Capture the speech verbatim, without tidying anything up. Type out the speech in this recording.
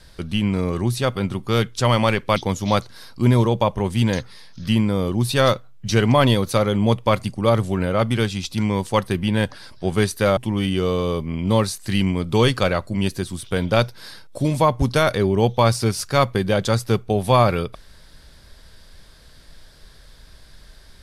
din Rusia, pentru că cea mai mare parte consumat în Europa provine din Rusia. Germania e o țară în mod particular vulnerabilă și știm foarte bine povestea lui Nord Stream doi, care acum este suspendat. Cum va putea Europa să scape de această povară?